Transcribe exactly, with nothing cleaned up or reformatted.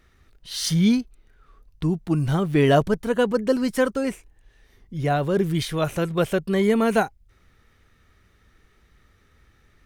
शी! तू पुन्हा वेळापत्रकाबद्दल विचारतोयस यावर विश्वासच बसत नाहीये माझा.